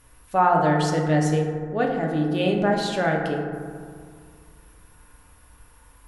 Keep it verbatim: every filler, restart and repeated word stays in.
"Father," said Bessie, "what have ye gained by striking?"